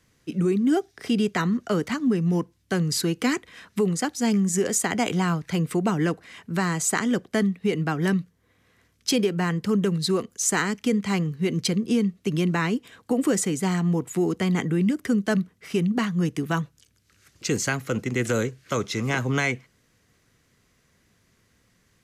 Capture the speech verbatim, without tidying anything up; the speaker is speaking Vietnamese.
bị đuối nước khi đi tắm ở thác mười một tầng Suối Cát, vùng giáp ranh giữa xã Đại Lào, thành phố Bảo Lộc và xã Lộc Tân, huyện Bảo Lâm. Trên địa bàn thôn Đồng Ruộng, xã Kiên Thành, huyện Trấn Yên, tỉnh Yên Bái cũng vừa xảy ra một vụ tai nạn đuối nước thương tâm khiến ba người tử vong. Chuyển sang phần tin thế giới, tàu chiến Nga hôm nay